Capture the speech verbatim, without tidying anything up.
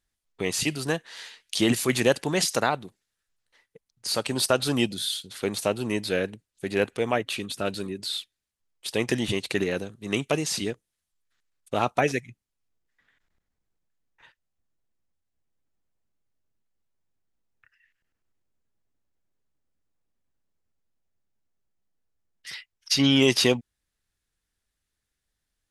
conhecidos, né? Que ele foi direto pro mestrado, só que nos Estados Unidos. Foi nos Estados Unidos, velho. Foi direto pro M I T nos Estados Unidos. De tão inteligente que ele era. E nem parecia. Falei, rapaz, é que- tinha, tinha.